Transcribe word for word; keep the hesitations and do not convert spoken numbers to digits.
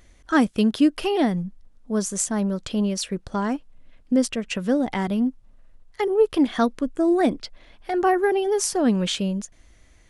"I think you can," was the simultaneous reply, Mister Travilla adding, "and we can help with the lint and by running the sewing machines."